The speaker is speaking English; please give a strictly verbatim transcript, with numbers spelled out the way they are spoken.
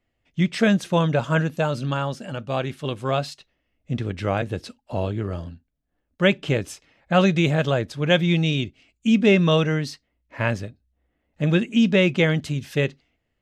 You transformed one hundred thousand miles and a body full of rust into a drive that's all your own. Brake kits, L E D headlights, whatever you need, eBay Motors has it. And with eBay Guaranteed Fit,